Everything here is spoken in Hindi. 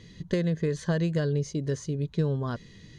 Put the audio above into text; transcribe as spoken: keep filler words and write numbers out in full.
ते ने फिर सारी गल नहीं सी दसी भी क्यों मार।